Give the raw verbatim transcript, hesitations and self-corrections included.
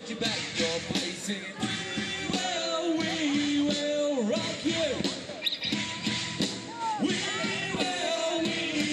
Get back your place singing. Well, we will rock you. We